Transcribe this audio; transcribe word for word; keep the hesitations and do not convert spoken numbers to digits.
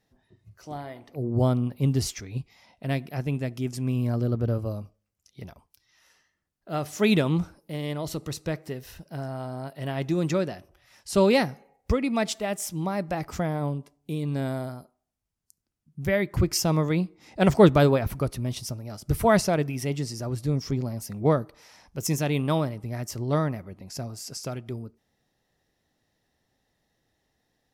client or one industry. And I, I think that gives me a little bit of a, you know, uh, freedom and also perspective. Uh, and I do enjoy that. So yeah, pretty much that's my background in a very quick summary. And of course, by the way, I forgot to mention something else. Before I started these agencies, I was doing freelancing work. But since I didn't know anything, I had to learn everything. So I, was, I started doing with